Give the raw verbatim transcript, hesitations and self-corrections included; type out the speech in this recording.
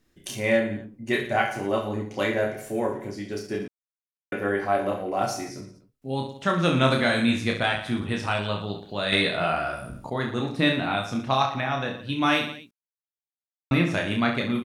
can get back to the level he played at before because he just didn't at a very high level last season. Well, in terms of another guy who needs to get back to his high level of play, uh, Corey Littleton, uh, some talk now that he might, on the inside, he might get moved